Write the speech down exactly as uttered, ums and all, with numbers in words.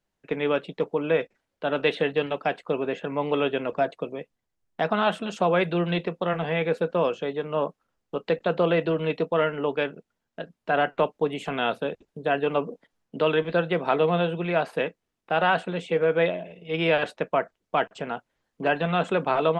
নির্বাচিত করলে তারা দেশের জন্য কাজ করবে, দেশের মঙ্গলের জন্য কাজ করবে। এখন আসলে সবাই দুর্নীতিপরায়ণ হয়ে গেছে, তো সেই জন্য প্রত্যেকটা দলে দুর্নীতিপরায়ণ লোকের তারা টপ পজিশনে আছে, যার জন্য দলের ভিতরে যে ভালো মানুষগুলি আছে তারা আসলে সেভাবে এগিয়ে আসতে পারছে না, যার জন্য আসলে ভালো